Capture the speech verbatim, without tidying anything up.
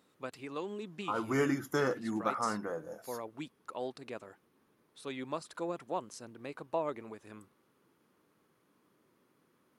But he'll only be I really stare at you behind this for a week altogether. So you must go at once and make a bargain with him.